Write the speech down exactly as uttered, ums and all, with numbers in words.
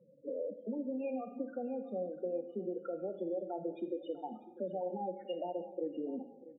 Mulți din ei au spus că nu sunt siguri că votul lor va decide ceva, că va urma o schimbare spre bine.